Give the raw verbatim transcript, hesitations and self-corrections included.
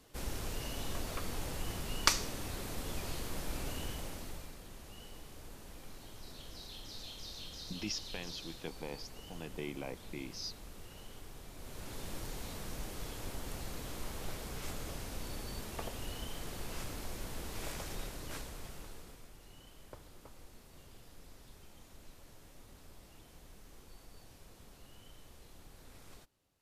Dispense with the vest on a day like this.